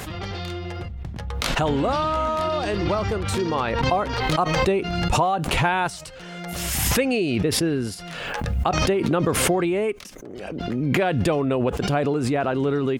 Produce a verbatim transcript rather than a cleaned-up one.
Hello and welcome to my Art Update podcast thingy. This is update number forty-eight. God, don't know what the title is yet. I literally